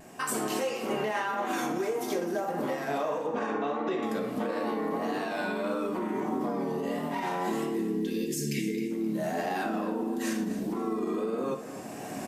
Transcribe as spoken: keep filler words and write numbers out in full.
Take me now with your love now. I think I'm ready now. Yeah. Intoxicate me now.